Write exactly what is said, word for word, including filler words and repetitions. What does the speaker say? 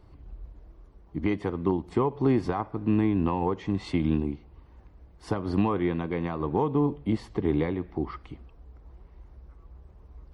Ветер дул теплый, западный, но очень сильный. Со взморья нагоняло воду и стреляли пушки.